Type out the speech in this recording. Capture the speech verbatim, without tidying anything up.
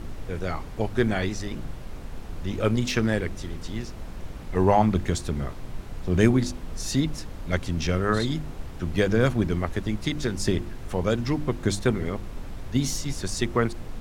that are organizing the omnichannel activities around the customer. So they will sit, like in January, together with the marketing teams and say, for that group of customers, this is a sequence